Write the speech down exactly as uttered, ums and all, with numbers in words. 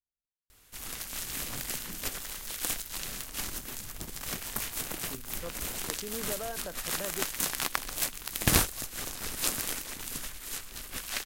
بالظبط. في ميزه بقى انت هتحبها جدا،